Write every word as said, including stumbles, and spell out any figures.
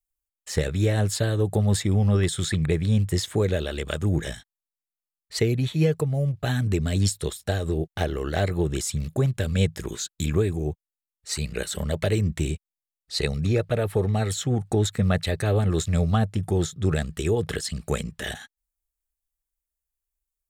Se había alzado como si uno de sus ingredientes fuera la levadura. Se erigía como un pan de maíz tostado a lo largo de cincuenta metros y luego, sin razón aparente, se hundía para formar surcos que machacaban los neumáticos durante otras cincuenta.